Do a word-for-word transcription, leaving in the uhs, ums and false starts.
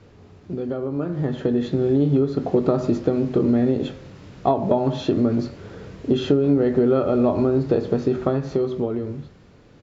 The government has traditionally used a quota system to manage outbound shipments issuing regular allotments that specify sales volumes